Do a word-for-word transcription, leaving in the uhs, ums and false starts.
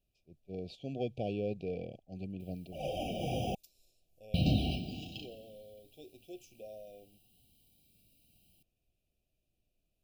cette euh, sombre période euh, en deux mille vingt-deux. Euh, et, euh, toi, et toi, tu l'as...